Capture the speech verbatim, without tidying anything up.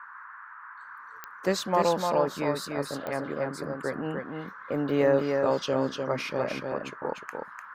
This model saw use as an ambulance in Britain, India, Belgium, Russia, and Portugal.